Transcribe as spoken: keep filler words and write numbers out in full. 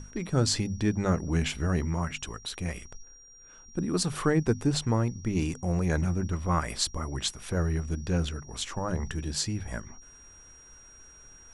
because he did not wish very much to escape. But he was afraid that this might be only another device by which the fairy of the desert was trying to deceive him.